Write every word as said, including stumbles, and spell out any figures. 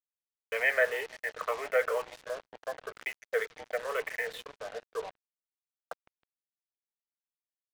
La même année, des travaux d'agrandissement sont entrepris avec notamment la création d'un restaurant.